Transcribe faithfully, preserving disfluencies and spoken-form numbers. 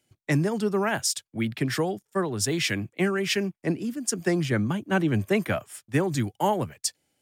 And they'll do the rest. Weed control, fertilization, aeration, and even some things you might not even think of. They'll do all of it.